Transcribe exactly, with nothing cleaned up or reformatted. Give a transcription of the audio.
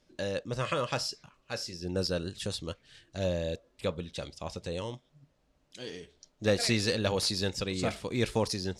آه مثلا حس حسيزن نزل شو اسمه آه قبل كم ثلاثة ايام اي اي ذا سيزون اللي هو سيزون ثلاثة يير فور سيزون